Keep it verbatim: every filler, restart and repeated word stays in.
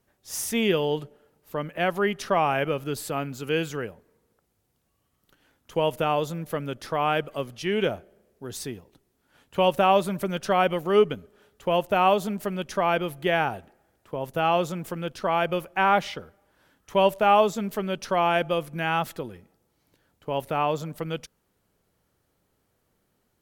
sealed from every tribe of the sons of Israel. twelve thousand from the tribe of Judah were sealed. twelve thousand from the tribe of Reuben. twelve thousand from the tribe of Gad. twelve thousand from the tribe of Asher. twelve thousand from the tribe of Naphtali. twelve thousand from the